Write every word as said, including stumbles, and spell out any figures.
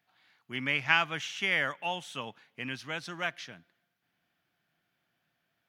we may have a share also in his resurrection.